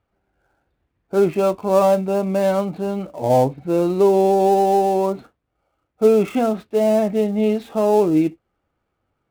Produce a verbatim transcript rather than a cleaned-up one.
Who shall climb the mountain of the Lord? Who shall stand in his holy